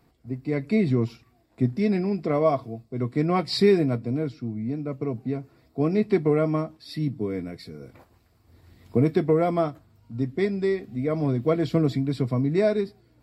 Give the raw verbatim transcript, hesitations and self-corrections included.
de que aquellos que tienen un trabajo, pero que no acceden a tener su vivienda propia, con este programa sí pueden acceder. Con este programa depende, digamos, de cuáles son los ingresos familiares,